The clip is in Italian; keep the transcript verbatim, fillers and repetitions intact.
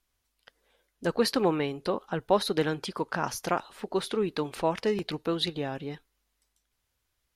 Da questo momento, al posto dell'antico castra fu costruito un forte di truppe ausiliarie.